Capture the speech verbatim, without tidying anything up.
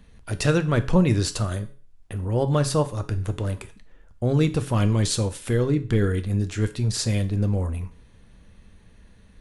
I tethered my pony this time and rolled myself up in the blanket, only to find myself fairly buried in the drifting sand in the morning.